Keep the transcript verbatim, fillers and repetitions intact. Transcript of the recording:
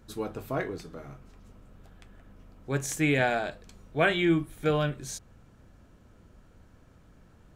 what the fight was about. What's the, uh, why don't you fill in...